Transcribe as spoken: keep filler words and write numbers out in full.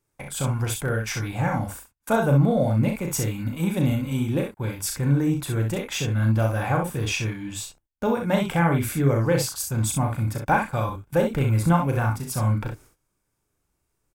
on respiratory health. Furthermore, nicotine, even in e-liquids, can lead to addiction and other health issues. Though it may carry fewer risks than smoking tobacco, vaping is not without its own potential.